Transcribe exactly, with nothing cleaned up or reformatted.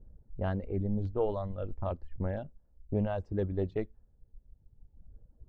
Yani elimizde olanları tartışmaya yöneltilebilecek